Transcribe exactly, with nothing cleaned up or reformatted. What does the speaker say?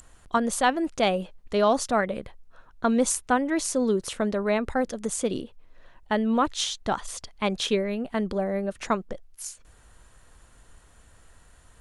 On the seventh day they all started, amidst thunderous salutes from the ramparts of the city, and much dust and cheering and blaring of trumpets.